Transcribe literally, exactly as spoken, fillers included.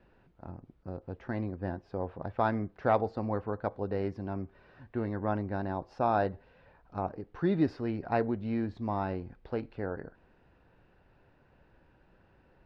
uh, a, a training event. So if, if I'm travel somewhere for a couple of days and I'm doing a run and gun outside, uh, it, previously I would use my plate carrier.